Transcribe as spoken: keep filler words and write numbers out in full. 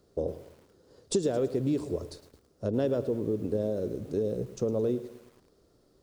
چ جاوێکە بیخوات هەر نایباتەوە چۆنەڵی